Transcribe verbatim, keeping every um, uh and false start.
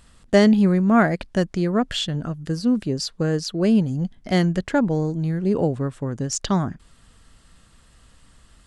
Then he remarked that the eruption of Vesuvius was waning and the trouble nearly over for this time.